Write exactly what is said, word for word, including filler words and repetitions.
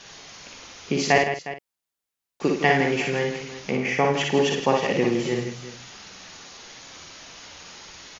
He cited good time management and strong school support as the reason.